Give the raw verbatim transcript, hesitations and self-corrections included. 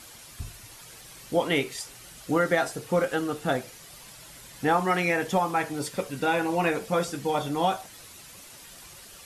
What next? We're about to put it in the pig. Now I'm running out of time making this clip today and I want to have it posted by tonight.